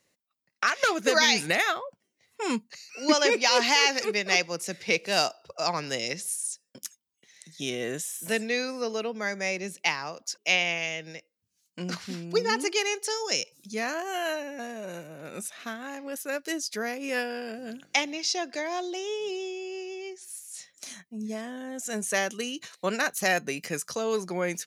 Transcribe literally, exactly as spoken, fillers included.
I know what that right. means now. Hmm. Well, if y'all haven't been able to pick up on this, yes, the new The Little Mermaid is out, and mm-hmm. we about to get into it. Yes. Hi, what's up? It's Drea, and it's your girl Lise. Yes, and sadly, well, not sadly, because Chloe is going to